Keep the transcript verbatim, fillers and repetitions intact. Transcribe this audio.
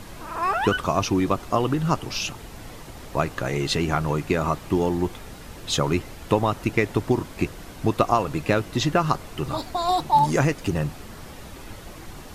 jotka asuivat Albin hatussa. Vaikka ei se ihan oikea hattu ollut, se oli tomaattikeittopurkki, mutta Albi käytti sitä hattuna. Ja hetkinen,